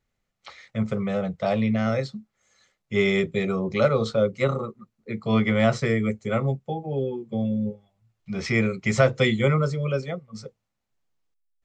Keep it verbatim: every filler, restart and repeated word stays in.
enfermedad mental ni nada de eso. Eh, pero claro, o sea, que r- eh, como que me hace cuestionarme un poco, como decir, quizás estoy yo en una simulación, no sé.